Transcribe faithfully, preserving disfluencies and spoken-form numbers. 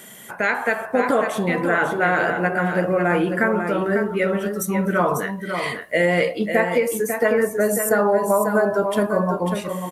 Tak, tak potocznie tak, dla, dla, dla każdego laika, no to my wiemy, że to są drony. I takie systemy bezzałogowe do czego mogą się